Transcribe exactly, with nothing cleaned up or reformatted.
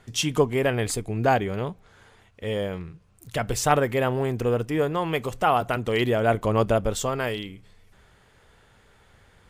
chico que era en el secundario, ¿no? Eh, que a pesar de que era muy introvertido, no me costaba tanto ir y hablar con otra persona y...